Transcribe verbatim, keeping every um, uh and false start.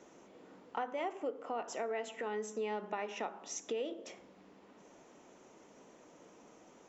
Are there food courts or restaurants near Bishopsgate?